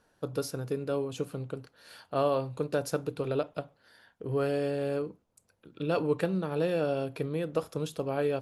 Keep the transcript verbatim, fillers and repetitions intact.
قضى السنتين ده واشوف ان كنت اه كنت هتثبت ولا لا. و لا، وكان عليا كمية ضغط مش طبيعية